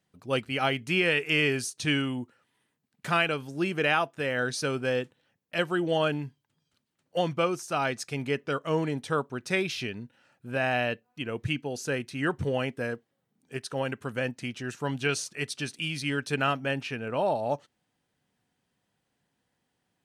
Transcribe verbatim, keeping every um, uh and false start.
Like, the idea is to kind of leave it out there so that everyone on both sides can get their own interpretation that, you know, people say, to your point, that it's going to prevent teachers from just, it's just easier to not mention at all.